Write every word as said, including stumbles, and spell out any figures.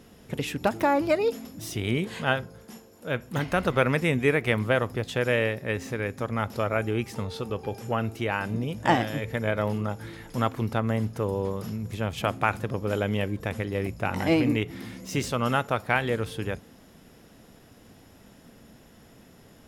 Cresciuto a Cagliari? Sì, ma, eh, ma intanto permettimi di dire che è un vero piacere essere tornato a Radio X, non so dopo quanti anni, eh. Eh, che era un, un appuntamento che faceva parte proprio della mia vita cagliaritana. Eh. Quindi sì, sono nato a Cagliari, ho studiato